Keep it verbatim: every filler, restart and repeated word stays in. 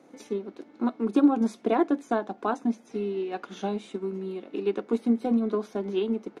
Вот, где можно спрятаться от опасностей окружающего мира. Или, допустим, тебе не удался день, и ты